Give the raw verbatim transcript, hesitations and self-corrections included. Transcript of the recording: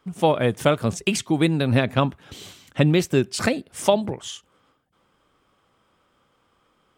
for at Falcons ikke skulle vinde den her kamp. Han mistede tre fumbles.